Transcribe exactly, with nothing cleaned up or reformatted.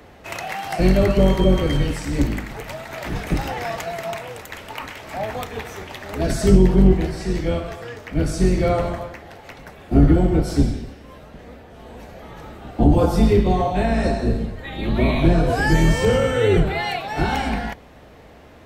Senior Control Merci. Merci beaucoup, merci les gars. Merci les gars. Un gros merci. On va dire les barmaids. Les barmaids, c'est bien sûr. Hein?